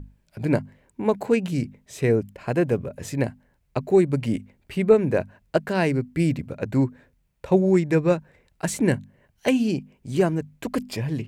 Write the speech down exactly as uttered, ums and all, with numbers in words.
ꯑꯗꯨꯅ ꯃꯈꯣꯏꯒꯤ ꯁꯦꯜ ꯊꯥꯗꯗꯕ ꯑꯁꯤꯅ ꯑꯀꯣꯏꯕꯒꯤ ꯐꯤꯕꯝꯗ ꯑꯀꯥꯏꯕ ꯄꯤꯔꯤꯕ ꯑꯗꯨ ꯊꯧꯑꯣꯏꯗꯕ ꯑꯁꯤꯅ ꯑꯩ ꯌꯥꯝꯅ ꯇꯨꯀꯠꯆꯍꯜꯂꯤ꯫